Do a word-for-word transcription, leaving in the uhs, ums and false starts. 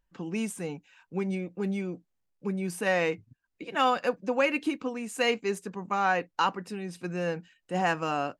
policing when you when you when you say, you know, the way to keep police safe is to provide opportunities for them to have a